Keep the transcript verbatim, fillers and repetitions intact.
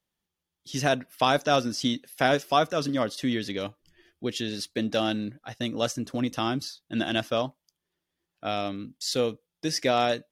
he's had five thousand five thousand yards two years ago, which has been done, I think, less than twenty times in the N F L. Um, so this guy,